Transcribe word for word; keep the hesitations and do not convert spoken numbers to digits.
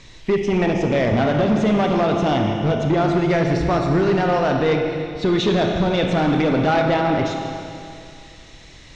fifteen minutes of air. Now that doesn't seem like a lot of time, but to be honest with you guys, the spot's really not all that big, so we should have plenty of time to be able to dive down,